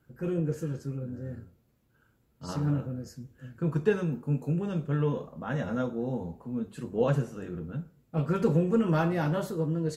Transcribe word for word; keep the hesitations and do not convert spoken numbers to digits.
그런 것으로 주로 이제 아. 시간을 보냈습니다. 그럼 그때는 그럼 공부는 별로 많이 안 하고 그러면 주로 뭐 하셨어요 그러면? 아 그래도 공부는 많이 안 할 수가 없는 것이